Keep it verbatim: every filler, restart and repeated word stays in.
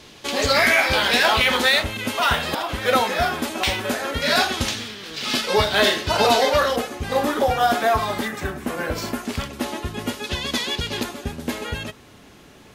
What's up? Yeah. Cameraman? Fine. Get on there. Yeah. Well, hey, hold on. We're gonna, we're gonna ride down on YouTube for this.